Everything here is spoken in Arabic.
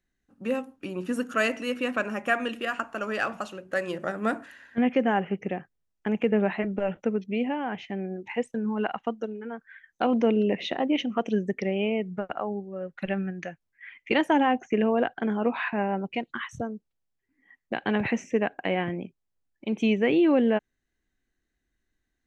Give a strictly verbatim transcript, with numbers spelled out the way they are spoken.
بيها يعني في ذكريات ليا فيها، فانا هكمل فيها حتى لو هي اوحش من التانية، فاهمة؟ انا كده على فكرة، انا كده بحب ارتبط بيها عشان بحس ان هو لا، افضل ان انا افضل في الشقة دي عشان خاطر الذكريات بقى وكلام من ده. في ناس على عكسي اللي هو لا، انا هروح آه، مكان احسن. لا انا بحس لا يعني. انتي زيي ولا؟